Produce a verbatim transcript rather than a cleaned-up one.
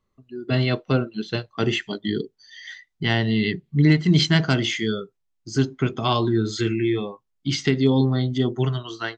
diyor. Ben yaparım diyor. Sen karışma diyor. Yani milletin işine karışıyor. Zırt pırt ağlıyor, zırlıyor. İstediği olmayınca burnumuzdan